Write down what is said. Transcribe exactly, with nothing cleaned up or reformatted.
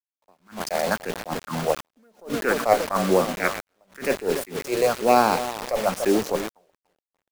ความมั่นใจและเกิดความกังวลเมื่อคนเกิดความกังวลครับก็จะเกิดสิ่งที่เรียกว่ากำลังซื้อหด